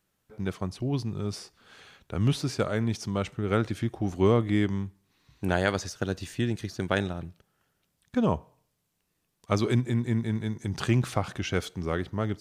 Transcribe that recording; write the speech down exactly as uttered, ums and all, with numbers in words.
der Franzosen ist, da müsste es ja eigentlich zum Beispiel relativ viel Couvreur geben. Naja, was heißt relativ viel? Den kriegst du im Weinladen. Genau. Also in, in, in, in, in Trinkfachgeschäften, sage ich mal, gibt